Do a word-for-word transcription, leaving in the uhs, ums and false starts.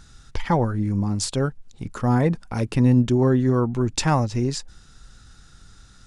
"Power, you monster!" he cried. "I can endure your brutalities."